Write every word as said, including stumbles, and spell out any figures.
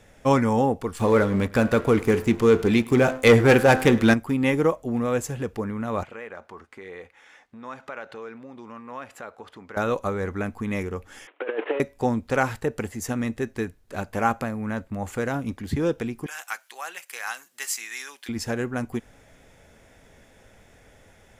Oh no, por favor, a mí me encanta cualquier tipo de película. Es verdad que el blanco y negro uno a veces le pone una barrera porque no es para todo el mundo, uno no está acostumbrado a ver blanco y negro. Pero ese contraste precisamente te atrapa en una atmósfera, inclusive de películas actuales que han decidido utilizar el blanco y negro.